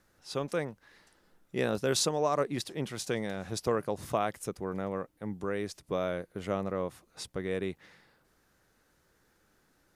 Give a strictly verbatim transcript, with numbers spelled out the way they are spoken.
something, you know, there's some a lot of interesting uh, historical facts that were never embraced by a genre of spaghetti.